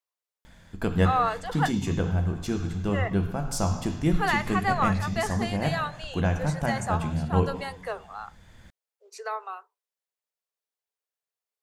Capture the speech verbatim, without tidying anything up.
Cập nhật, chương trình Chuyển động Hà Nội trưa của chúng tôi được phát sóng trực tiếp trên kênh ép em chín mươi sáu mê ga héc của Đài Phát thanh và Truyền hình Hà Nội.